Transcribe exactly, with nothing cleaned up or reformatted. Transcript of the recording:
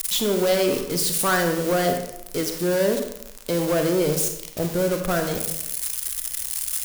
The way is to find what is good and what is, and build upon it.